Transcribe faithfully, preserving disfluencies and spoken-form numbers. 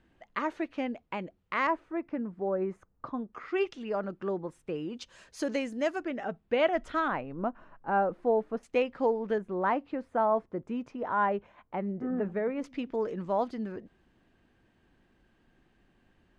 African and African voice concretely on a global stage. So there's never been a better time uh, for, for stakeholders like yourself, the D T I, and mm. the various people involved in the